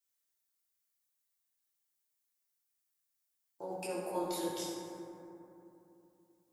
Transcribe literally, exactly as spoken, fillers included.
公共交通機